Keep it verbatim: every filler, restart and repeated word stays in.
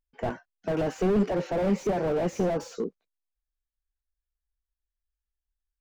per la seva interferència a Rhodèsia del Sud.